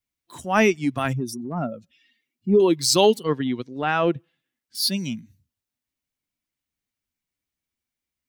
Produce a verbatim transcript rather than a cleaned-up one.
quiet you by his love. He will exult over you with loud singing.